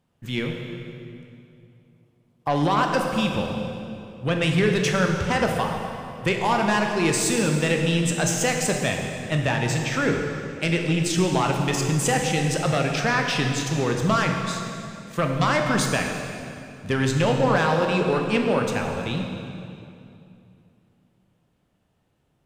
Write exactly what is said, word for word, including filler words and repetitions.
View. A lot of people, when they hear the term pedophile, they automatically assume that it means a sex offender, and that isn't true, and it leads to a lot of misconceptions about attractions towards minors. From my perspective, there is no morality or immortality